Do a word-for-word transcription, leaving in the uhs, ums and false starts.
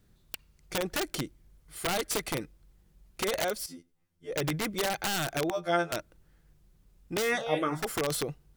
Kentucky Fried Chicken K F C yɛ adidibea a ɛwɔ Ghana ne aman foforɔ so.